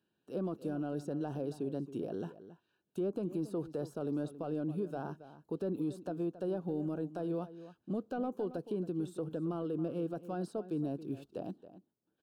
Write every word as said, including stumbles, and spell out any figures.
emotionaalisen läheisyyden tiellä. Tietenkin suhteessa oli myös paljon hyvää, kuten ystävyyttä ja huumorintajua, mutta lopulta kiintymyssuhdemallimme eivät vain sopineet yhteen.